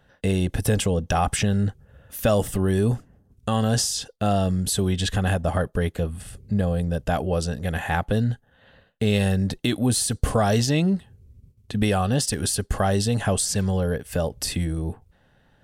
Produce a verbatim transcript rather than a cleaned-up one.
a potential adoption fell through on us. Um, so we just kind of had the heartbreak of knowing that that wasn't going to happen. And it was surprising, to be honest, it was surprising how similar it felt to